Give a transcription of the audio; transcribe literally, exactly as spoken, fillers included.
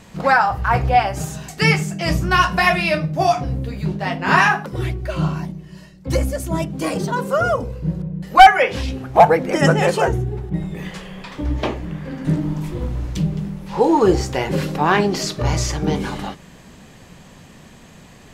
Well, I guess this is not very important to you then, huh? Oh my God, this is like deja vu. Where is she? Right there, there she is. Who is that fine specimen of a